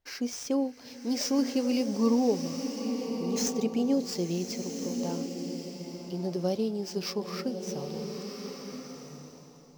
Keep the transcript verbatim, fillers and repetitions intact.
Шесел не слыхивали грома, не встрепенется ветер у пруда, и на дворе не зашуршит солома.